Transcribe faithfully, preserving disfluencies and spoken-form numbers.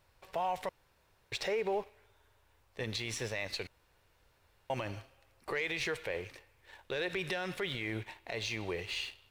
fall from the table. Then Jesus answered, Woman, great is your faith. Let it be done for you as you wish.